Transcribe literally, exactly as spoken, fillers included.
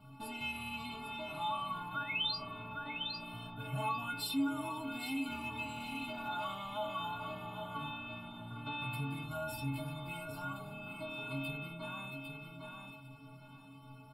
But I want you, baby. Oh, it could be lust, it could be love, it could be not, it could be not.